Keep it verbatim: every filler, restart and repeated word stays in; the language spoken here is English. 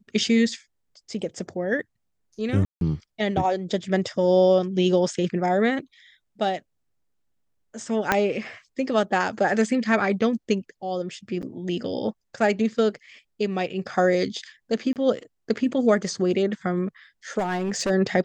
issues to get support, you know, mm-hmm. and a non-judgmental, legal, safe environment. But so I think about that, but at the same time, I don't think all of them should be legal, because I do feel like it might encourage the people the people who are dissuaded from trying certain types